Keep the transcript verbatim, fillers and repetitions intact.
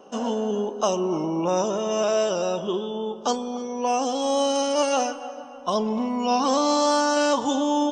الله الله الله